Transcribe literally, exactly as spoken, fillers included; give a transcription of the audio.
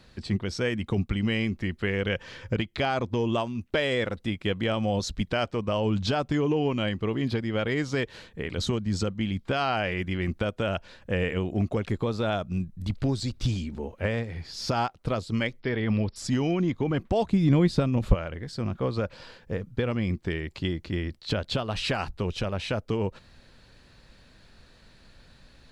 cinque sei di complimenti per Riccardo Lamperti, che abbiamo ospitato da Olgiate Olona in provincia di Varese, e la sua disabilità è diventata eh, un qualche cosa di positivo, eh? Sa trasmettere emozioni come pochi di noi sanno fare. Questa è una cosa eh, veramente che, che ci ha, ci ha lasciato ci ha lasciato